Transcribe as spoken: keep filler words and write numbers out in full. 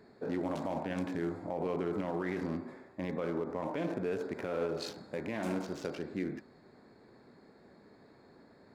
that you want to bump into, although there's no reason anybody would bump into this because, again, this is such a huge